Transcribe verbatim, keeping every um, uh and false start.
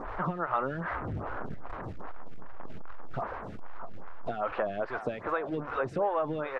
Hunter x Hunter. Oh, okay, I was gonna say, because like, well, like soul leveling